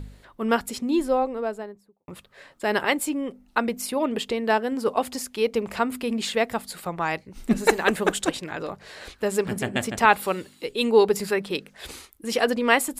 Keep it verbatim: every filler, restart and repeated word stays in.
und macht sich nie Sorgen über seine Zukunft. Seine einzigen Ambitionen bestehen darin, so oft es geht, den Kampf gegen die Schwerkraft zu vermeiden. Das ist in Anführungsstrichen also. Das ist im Prinzip ein Zitat von Ingo bzw. Kek. Sich also die meiste